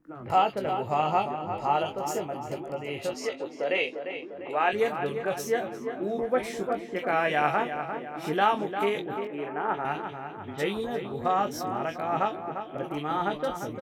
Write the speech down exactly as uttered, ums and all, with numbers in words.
धातलगुहाः भारतस्य मध्यप्रदेशस्य उत्तरे ग्वालियर् दुर्गस्य पूर्वशुपत्यकायाः शिलामुखे उत्कीर्णाः जैनगुहास्मारकाः प्रतिमाः च सन्ति।